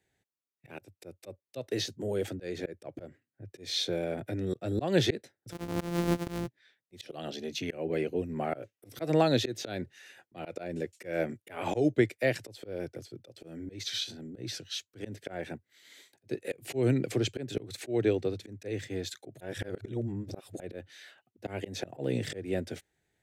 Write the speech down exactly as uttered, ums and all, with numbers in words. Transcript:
Ja, dat dat dat dat is het mooie van deze etappe. Het is, eh, een een lange zit. Niet zo lang als in de Giro bij Jeroen, maar het gaat een lange zit zijn. Maar uiteindelijk, eh, ja, hoop ik echt dat we dat we dat we een meesters een meestersprint krijgen. De eh, voor hun voor de sprint is ook het voordeel dat het wind tegen is. De kop krijgen, daarin zijn alle ingrediënten